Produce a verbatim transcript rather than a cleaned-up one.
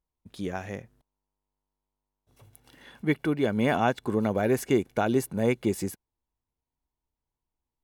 किया है। विक्टोरिया में आज कोरोना वायरस के इकतालीस नए केसेस